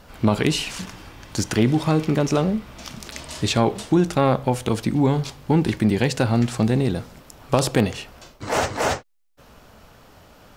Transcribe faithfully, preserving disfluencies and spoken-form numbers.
mache ich das Drehbuch halten ganz lange. Ich schaue ultra oft auf die Uhr und ich bin die rechte Hand von der Nele. Was bin ich?